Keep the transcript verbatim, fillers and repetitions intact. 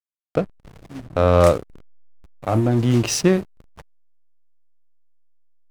да. Андан кийинкиси